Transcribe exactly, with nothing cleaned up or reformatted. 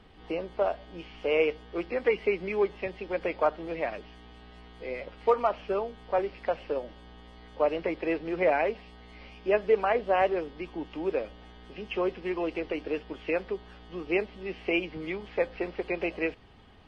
oitenta e seis mil oitocentos e cinquenta e quatro mil reais. É, formação, qualificação, quarenta e três mil reais. E as demais áreas de cultura, vinte e oito vírgula oitenta e três por cento, duzentos e seis mil setecentos e setenta e três